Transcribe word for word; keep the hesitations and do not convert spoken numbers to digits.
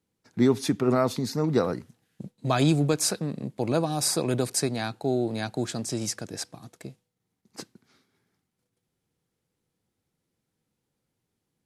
Lidovci pro nás nic neudělají. Mají vůbec podle vás lidovci nějakou, nějakou šanci získat je zpátky?